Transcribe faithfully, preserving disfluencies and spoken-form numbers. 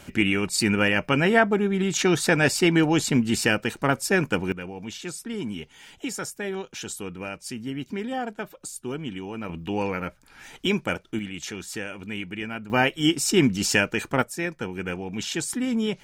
Период с января по ноябрь увеличился на семь целых восемь десятых процента в годовом исчислении и составил шестьсот двадцать девять миллиардов сто миллионов долларов. Импорт увеличился в ноябре на два целых семь десятых процента в годовом исчислении